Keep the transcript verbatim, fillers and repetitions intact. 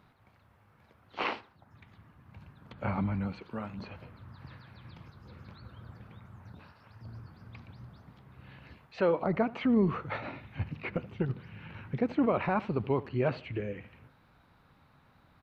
Ah, my nose, it runs. So I got through, I got through, I got through about half of the book yesterday.